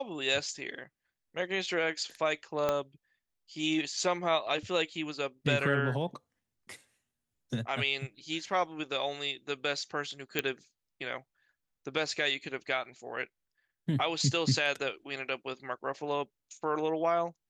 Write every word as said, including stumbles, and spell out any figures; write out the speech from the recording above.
probably S tier. American History X, Fight Club. He somehow, I feel like he was a better. Incredible Hulk. I mean, he's probably the only, the best person who could have, you know, the best guy you could have gotten for it. I was still sad that we ended up with Mark Ruffalo for a little while,